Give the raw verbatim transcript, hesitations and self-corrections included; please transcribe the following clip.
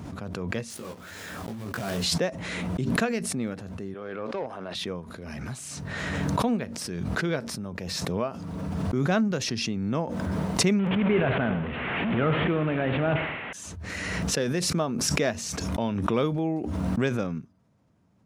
方をゲストをお迎えしていっかげつにわたっていろいろとお話を伺います。今月くがつのゲストはウガンダ出身のティム・キビラさんです。よろしくお願いします。So this month's guest on Global Rhythm